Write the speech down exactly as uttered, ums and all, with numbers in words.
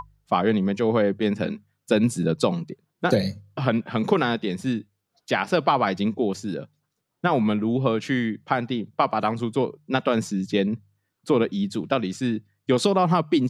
法院里面就会变成争执的重点。那很很困难的点是，假设爸爸已经过世了，那我们如何去判定爸爸当初做那段时间做的遗嘱到底是有受到他的病